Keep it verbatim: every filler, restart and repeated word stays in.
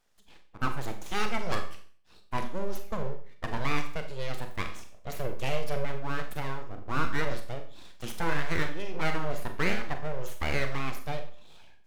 offers a tad of luck at who's who of the last fifty years of facts. Just engage in memoir tells with raw honesty to store how you not only survived the rules fair last day,